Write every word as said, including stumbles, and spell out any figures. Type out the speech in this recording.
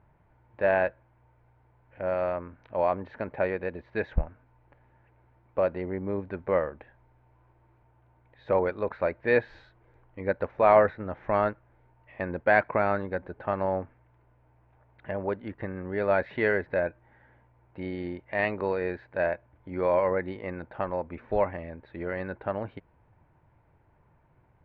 that, um, oh, I'm just going to tell you that it's this one, but they removed the bird. So it looks like this. You got the flowers in the front, and the background you got the tunnel. And what you can realize here is that the angle is that you are already in the tunnel beforehand. So you're in the tunnel here.